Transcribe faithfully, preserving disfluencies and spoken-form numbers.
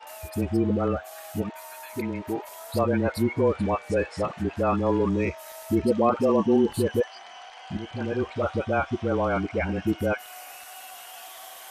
Minggu malam, minggu, sarjana viikot matseissa, mikä on ollut niin, niin se Bartel on tullut sieltä, nyt hän edustaa sitä tähtipelaaja, mikä hänen pitää